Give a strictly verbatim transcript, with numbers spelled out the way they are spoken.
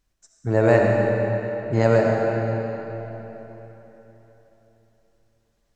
اليابان. اليابان.